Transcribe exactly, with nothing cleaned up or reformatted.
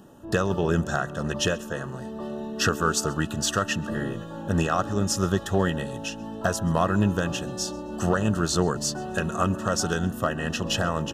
Indelible impact on the Jett family, traverse the Reconstruction period and the opulence of the Victorian age, as modern inventions, grand resorts, and unprecedented financial challenges